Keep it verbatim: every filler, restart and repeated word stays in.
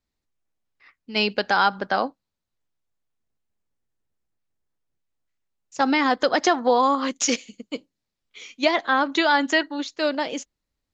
नहीं पता, आप बताओ। समय हाथों, अच्छा वॉच। यार आप जो आंसर पूछते हो ना,